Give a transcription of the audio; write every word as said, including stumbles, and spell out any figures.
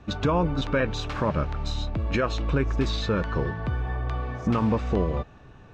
Dogs Beds products, just click this circle. Number four.